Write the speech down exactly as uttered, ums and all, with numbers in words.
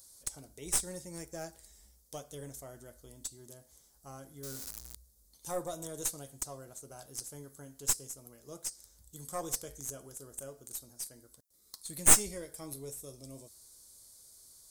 a ton of bass or anything like that, but they're going to fire directly into you there. Uh, your power button there, this one I can tell right off the bat is a fingerprint just based on the way it looks. You can probably spec these out with or without, but this one has fingerprint. So you can see here it comes with the Lenovo.